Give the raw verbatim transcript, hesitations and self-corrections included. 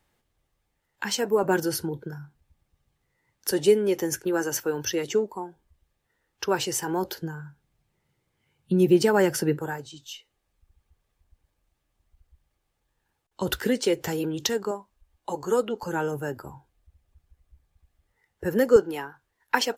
Asia była bardzo smutna. Codziennie tęskniła za swoją przyjaciółką, czuła się samotna i nie wiedziała, jak sobie poradzić. Odkrycie tajemniczego ogrodu koralowego. Pewnego dnia Asia